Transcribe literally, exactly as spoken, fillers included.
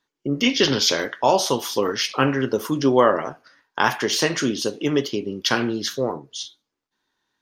Indigenous art also flourished under the Fujiwara after centuries of imitating Chinese forms.